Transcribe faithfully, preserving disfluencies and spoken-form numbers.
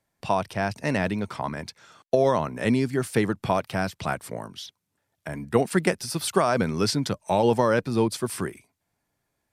podcast and adding a comment, or on any of your favorite podcast platforms. And don't forget to subscribe and listen to all of our episodes for free.